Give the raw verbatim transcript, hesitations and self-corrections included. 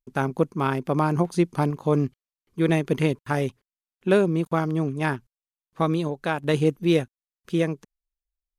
ตามกฎหมายประมาณ หกสิบพัน คนอยู่ในประเทศไทยเริ่มมีความยุ่งยากพอมีโอกาสได้เฮ็ดเวียกเพียง